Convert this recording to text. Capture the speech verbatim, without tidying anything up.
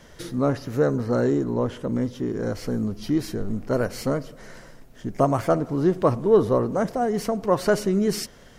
Nós tivemos aí, logicamente, essa notícia interessante, que está marcada inclusive para duas horas. Nós tá, isso é um processo inicial.